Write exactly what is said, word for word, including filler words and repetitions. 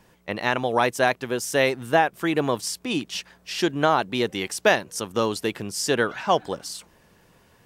And animal rights activists say that freedom of speech should not be at the expense of those they consider helpless